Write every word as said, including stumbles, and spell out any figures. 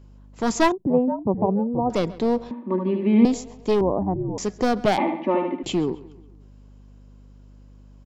For some players performing more than two maneuvers, they will have to circle back and join the queue.